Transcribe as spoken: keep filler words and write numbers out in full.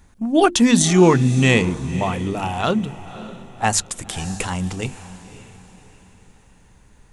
"What is your name, my lad?" asked the king kindly.